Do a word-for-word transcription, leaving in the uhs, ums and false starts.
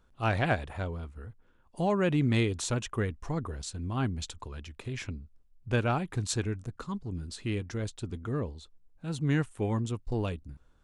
I had, however, already made such great progress in my mystical education that I considered the compliments he addressed to the girls as mere forms of politeness.